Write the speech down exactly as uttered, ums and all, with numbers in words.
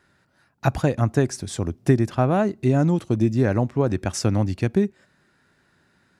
Après un texte sur le télétravail et un autre dédié à l'emploi des personnes handicapées,